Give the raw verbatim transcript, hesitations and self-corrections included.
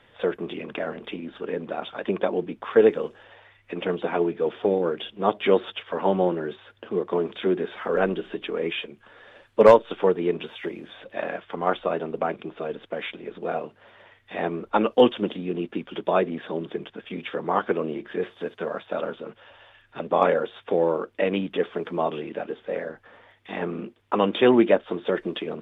certainty and guarantees within that. I think that will be critical in terms of how we go forward, not just for homeowners who are going through this horrendous situation, but also for the industries, uh, from our side, on the banking side especially as well. Um, and ultimately, you need people to buy these homes into the future. A market only exists if there are sellers and, and buyers for any different commodity that is there. Um, and until we get some certainty on